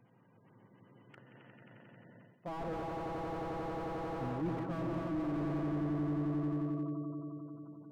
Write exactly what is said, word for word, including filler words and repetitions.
Father, we come to you